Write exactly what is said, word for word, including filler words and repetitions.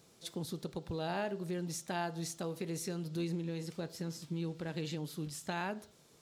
de consulta popular. O governo do estado está oferecendo dois milhões e quatrocentos mil para a região sul do estado.